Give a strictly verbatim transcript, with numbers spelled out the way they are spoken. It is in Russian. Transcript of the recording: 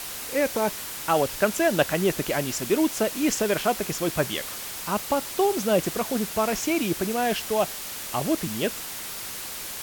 это. А вот в конце, наконец-таки, они соберутся и совершат таки свой побег. А потом, знаете, проходит пара серий и понимаешь, что... А вот и нет.